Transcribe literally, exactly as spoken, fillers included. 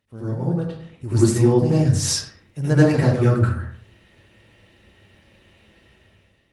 For a moment, it was the old man's, and then it got younger.